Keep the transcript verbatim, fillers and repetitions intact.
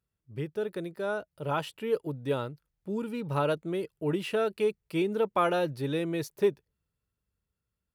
भितरकनिका राष्ट्रीय उद्यान पूर्वी भारत में ओडिशा के केंद्रपाड़ा जिले में स्थित